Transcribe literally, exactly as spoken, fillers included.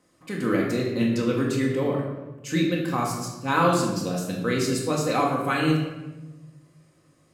directed and delivered to your door. Treatment costs thousands less than braces, plus they offer finance